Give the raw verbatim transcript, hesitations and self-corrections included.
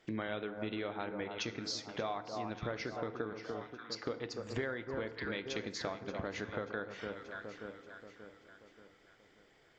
In my other video, how to make chicken stock in the pressure cooker. It's, it's very quick to make chicken stock in the pressure cooker.